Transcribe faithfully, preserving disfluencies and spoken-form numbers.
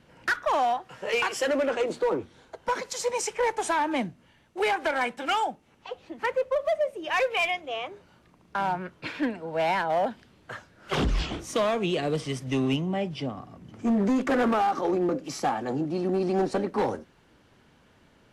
Ako? Eh, at... saan naman naka-install? At bakit siya sinisikreto sa amin? We have the right to know. Eh, pati po ba sa C R meron din? Um, well... Sorry, I was just doing my job. Hindi ka na makakauwing mag-isa nang hindi lumilingon sa likod.